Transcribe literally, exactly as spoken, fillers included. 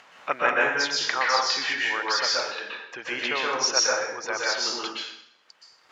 Amendments to the Constitution were accepted. The veto of the Senate was absolute.